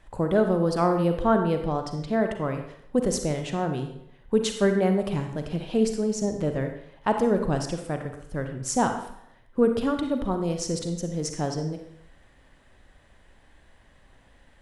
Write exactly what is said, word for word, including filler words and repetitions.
Cordova was already upon Neapolitan territory with a Spanish army, which Ferdinand the Catholic had hastily sent thither at the request of Frederick the Third himself, who had counted upon the assistance of his cousin